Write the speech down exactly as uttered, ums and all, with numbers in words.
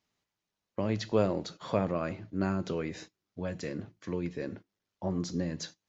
Rhaid gweld chwarae nad oedd wedyn flwyddyn, ond nid.